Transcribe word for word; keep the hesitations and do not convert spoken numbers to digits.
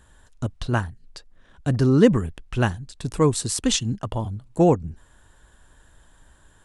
A plant, a deliberate plant to throw suspicion upon Gordon.